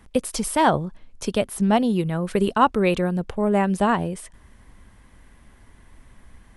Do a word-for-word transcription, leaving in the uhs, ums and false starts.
It's to sell, to get some money, you know, for the operator on the poor lamb's eyes.